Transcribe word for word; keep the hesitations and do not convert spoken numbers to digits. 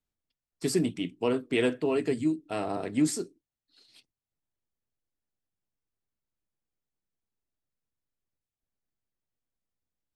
就是你比别人别人多了一个优呃优势。